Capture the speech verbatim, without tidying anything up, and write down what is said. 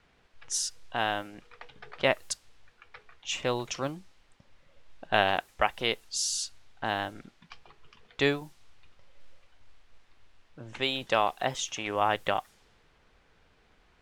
let's um, get children uh, brackets um, do v.sgui dot